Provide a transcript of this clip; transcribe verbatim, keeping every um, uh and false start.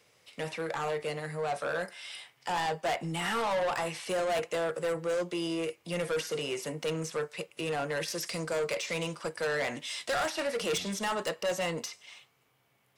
you know, through Allergan or whoever. Uh, but now I feel like there there will be universities and things where, you know, nurses can go get training quicker, and there are certifications now, but that doesn't